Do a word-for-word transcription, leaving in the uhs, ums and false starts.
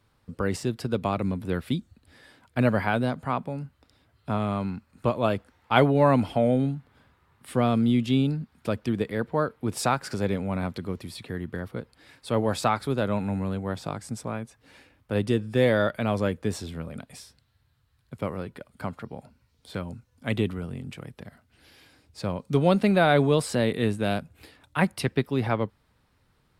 abrasive to the bottom of their feet. I never had that problem. Um, but like I wore them home from Eugene, like through the airport with socks because I didn't want to have to go through security barefoot. So I wore socks with it. I don't normally wear socks and slides, but I did there, and I was like, this is really nice. I felt really comfortable. So I did really enjoy it there. So the one thing that I will say is that I typically have a